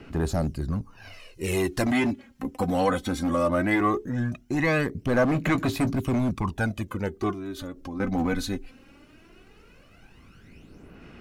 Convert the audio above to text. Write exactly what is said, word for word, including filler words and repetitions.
interesantes, ¿no? Eh, también, como ahora estoy haciendo La Dama de Negro, era, para mí creo que siempre fue muy importante que un actor debe saber poder moverse